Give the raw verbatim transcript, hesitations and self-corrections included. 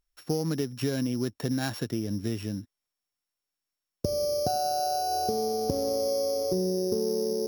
formative journey with tenacity and vision.